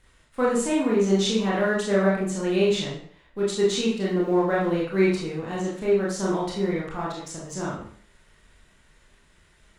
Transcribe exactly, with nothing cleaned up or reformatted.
For the same reason she had urged their reconciliation, which the chieftain the more readily agreed to, as it favored some ulterior projects of his own.